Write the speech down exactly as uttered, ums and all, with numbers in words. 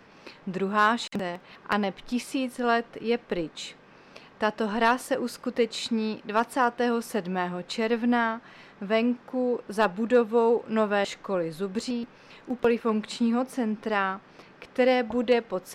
Druhá šance, aneb tisíc let je pryč. Tato hra se uskuteční dvacátého sedmého června venku za budovou nové školy Zubří u polifunkčního centra, které bude pod